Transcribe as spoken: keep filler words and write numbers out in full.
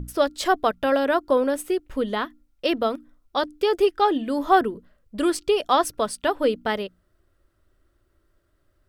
ସ୍ୱଚ୍ଛପଟ୍ଟଳର କୌଣସି ଫୁଲା ଏବଂ ଅତ୍ୟଧିକ ଲୁହରୁ ଦୃଷ୍ଟି ଅସ୍ପଷ୍ଟ ହୋଇପାରେ ।